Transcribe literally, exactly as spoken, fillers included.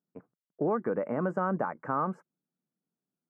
or go to amazon dot com